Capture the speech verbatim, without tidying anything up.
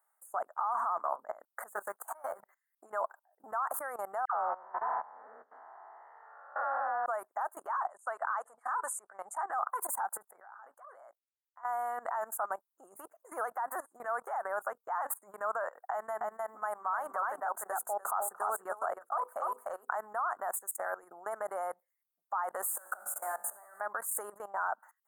like aha moment, because as a kid, you know, not hearing a no, like that's a yes. Like I can have a Super Nintendo, I just have to figure out how to get it. And and so I'm like, easy peasy, like that just, you know, again, it was like, yes, you know, the and then and then my mind opened up to this whole possibility of like, okay, okay, I'm not necessarily limited by this circumstance. And I remember saving up